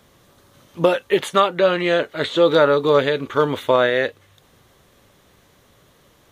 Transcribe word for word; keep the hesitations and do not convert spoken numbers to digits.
But it's not done yet. I still gotta go ahead and permify it.